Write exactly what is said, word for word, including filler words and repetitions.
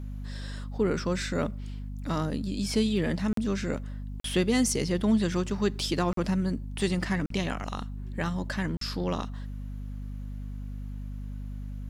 或者说是呃一些艺人，他们就是随便写一些东西的时候就会提到说他们最近看什么电影了，然后看什么书了。